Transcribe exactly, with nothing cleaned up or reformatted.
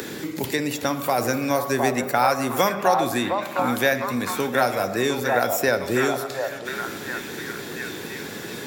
porque não estamos fazendo o nosso dever de casa e vamos produzir. O inverno começou, graças a Deus, agradecer a Deus.